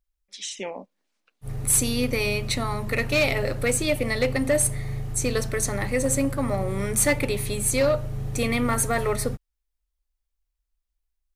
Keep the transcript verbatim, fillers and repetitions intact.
muchísimo. Sí, de hecho, creo que, eh, pues sí, a final de cuentas, si los personajes hacen como un sacrificio, tiene más valor su